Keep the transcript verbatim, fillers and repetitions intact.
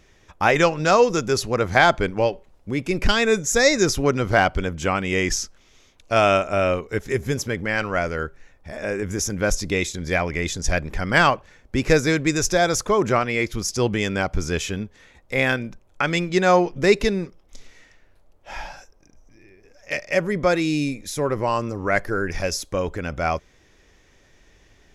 I don't know that this would have happened. Well, we can kind of say this wouldn't have happened if Johnny Ace, uh, uh, if, if Vince McMahon, rather, if this investigation of the allegations hadn't come out, because it would be the status quo. Johnny Ace would still be in that position. And, I mean, you know, they can... Everybody sort of on the record has spoken about